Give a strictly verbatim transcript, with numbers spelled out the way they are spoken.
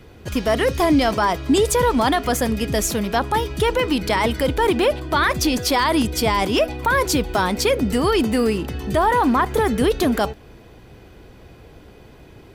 थिबारु धन्यवाद। निजर मन पसंद गीत सुनिबा पई केबे भी डायल करि परिबे पाँच चार चार पाँच पाँच दुई दुई। दर मात्र दुई टंका।